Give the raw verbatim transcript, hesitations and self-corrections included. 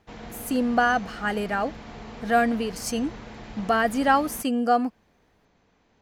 Simba Bhalerao, Ranveer Singh, Bajirao Singham